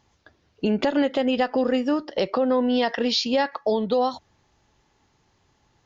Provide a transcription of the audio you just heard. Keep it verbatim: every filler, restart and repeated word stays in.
Interneten irakurri dut ekonomia krisiak hondoa jo duela.